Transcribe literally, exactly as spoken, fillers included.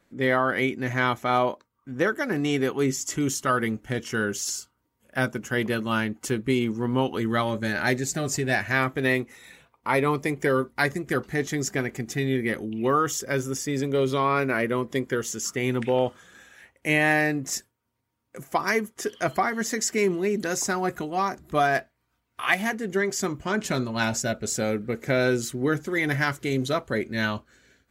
They are eight and a half out. They're going to need at least two starting pitchers at the trade deadline to be remotely relevant. I just don't see that happening. I don't think they're, I think their pitching is going to continue to get worse as the season goes on. I don't think they're sustainable. And five to, a five or six game lead does sound like a lot, but I had to drink some punch on the last episode because we're three and a half games up right now.